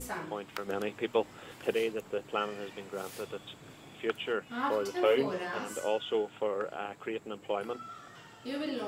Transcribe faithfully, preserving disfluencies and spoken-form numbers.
point for many people today that the planning has been granted. It's future for the town and also for uh, creating employment.